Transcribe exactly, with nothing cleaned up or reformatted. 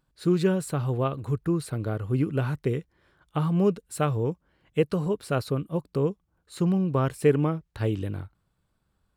ᱥᱩᱡᱟ ᱥᱟᱦᱚᱣᱟᱜ ᱜᱷᱩᱴᱩ ᱥᱟᱸᱜᱷᱟᱨ ᱦᱩᱭᱩᱜ ᱞᱟᱦᱟᱛᱮ ᱟᱦᱚᱢᱚᱫ ᱥᱟᱦᱚ ᱮᱛᱚᱦᱚᱵ ᱥᱟᱥᱚᱱ ᱚᱠᱛᱚ ᱥᱩᱢᱩᱝ ᱵᱟᱨ ᱥᱮᱨᱢᱟ ᱛᱷᱟᱭᱤ ᱞᱮᱱᱟ ᱾